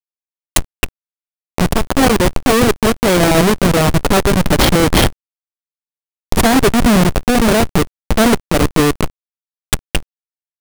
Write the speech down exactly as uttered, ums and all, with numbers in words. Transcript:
kandi